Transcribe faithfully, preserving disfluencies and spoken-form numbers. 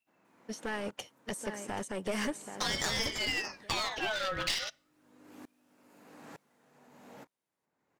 Just like a success, I guess.